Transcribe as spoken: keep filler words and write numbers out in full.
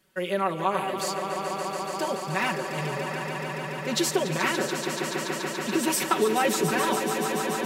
in our lives don't matter anymore. They just don't matter, because that's not what life's about.